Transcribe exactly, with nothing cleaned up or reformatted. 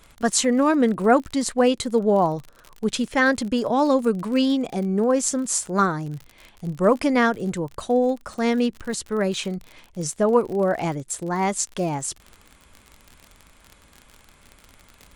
But Sir Norman groped his way to the wall, which he found to be all over green and noisome slime, and broken out into a cold, clammy perspiration as though it were at its last gasp.